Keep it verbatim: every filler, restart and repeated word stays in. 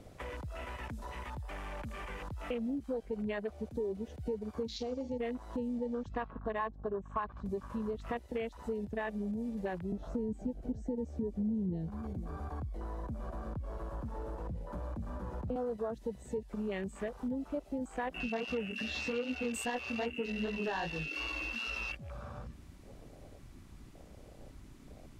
É muito acarinhada por todos. Pedro Teixeira garante que ainda não está preparado para o facto da filha estar prestes a entrar no mundo da adolescência por ser a sua menina. Ela gosta de ser criança, não quer pensar que vai ter de crescer e pensar que vai ter um namorado.